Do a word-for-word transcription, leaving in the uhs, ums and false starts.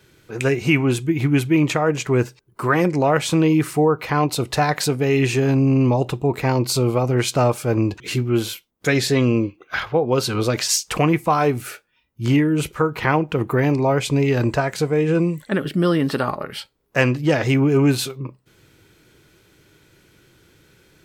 He was he was being charged with grand larceny, four counts of tax evasion, multiple counts of other stuff, and he was facing, what was it? It was like twenty-five years per count of grand larceny and tax evasion. And it was millions of dollars. And yeah, he it was